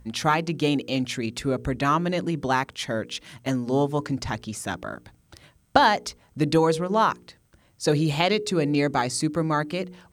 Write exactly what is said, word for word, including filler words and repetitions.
and tried to gain entry to a predominantly black church in Louisville, Kentucky suburb. But the doors were locked, so he headed to a nearby supermarket